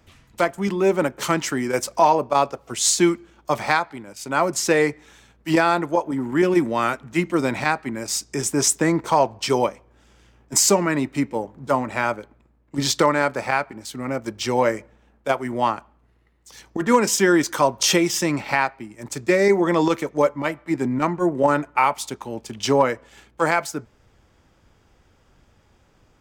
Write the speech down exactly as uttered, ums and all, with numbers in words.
In fact, we live in a country that's all about the pursuit of happiness. And I would say beyond what we really want, deeper than happiness, is this thing called joy. And so many people don't have it. We just don't have the happiness. We don't have the joy that we want. We're doing a series called Chasing Happy. And today we're going to look at what might be the number one obstacle to joy, perhaps the